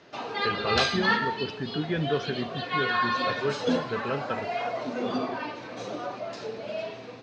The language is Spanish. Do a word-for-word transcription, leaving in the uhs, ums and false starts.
El palacio lo constituyen dos edificios justapuestos de planta recta.